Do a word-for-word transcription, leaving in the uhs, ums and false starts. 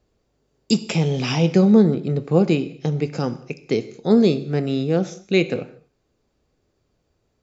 It can lie dormant in the body and become active only many years later.